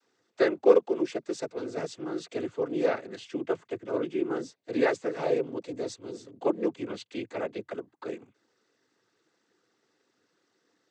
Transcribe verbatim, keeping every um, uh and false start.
تٔمۍ کوٚر کُنوُہ شیٚتھ تہٕ سَتوَنٛزاہَس منٛز کیلیفورنیا انسٹیٹیوٹ آف ٹیکنالوجی منٛز ریاستہائے متحدہس منٛز گۄڈنیُک یونیورسٹی کراٹے کلب قٲیم۔